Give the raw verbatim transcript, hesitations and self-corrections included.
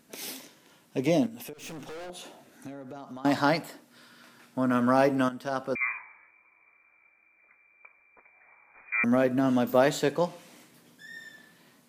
Again, the fishing poles, they're about my height when I'm riding on top of I'm riding on my bicycle.